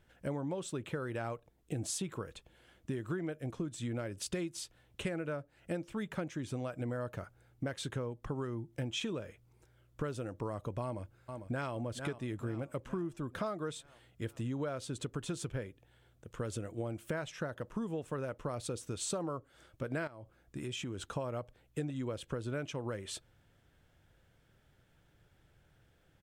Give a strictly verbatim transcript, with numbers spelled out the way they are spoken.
and were mostly carried out in secret. The agreement includes the United States, Canada, and three countries in Latin America, Mexico, Peru, and Chile. President Barack Obama now must now, get the agreement now, approved now, through Congress now, if the U S is to participate. The president won fast-track approval for that process this summer, but now the issue is caught up in the U S presidential race.